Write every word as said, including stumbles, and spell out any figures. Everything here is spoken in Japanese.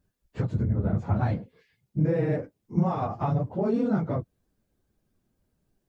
共通点でございます。はい。で、まあ、あの、こういうなんか、